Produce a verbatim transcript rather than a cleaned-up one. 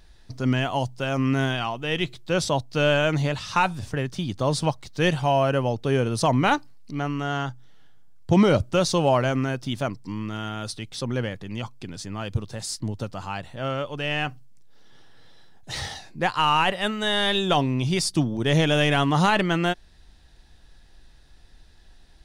Med at en, ja, det ryktes at en hel haug, flere titals vakter har valgt å gjøre det samme, men eh, på møtet så var det en ti til femten eh, stykk som leverte inn jakkene sine i protest mot dette her. Eh, og det, det er en eh, lang historie hele det greiene her, men eh,